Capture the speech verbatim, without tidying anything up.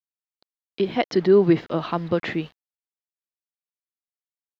It had to do with a humble tree.